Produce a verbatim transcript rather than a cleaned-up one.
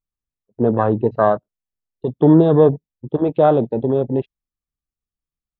अपने भाई के साथ। तो तुमने अब अब तुम्हें क्या लगता है तुम्हें अपने